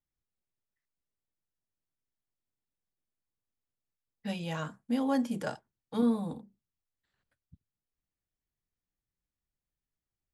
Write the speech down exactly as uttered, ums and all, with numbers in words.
可以呀，没有问题的。嗯。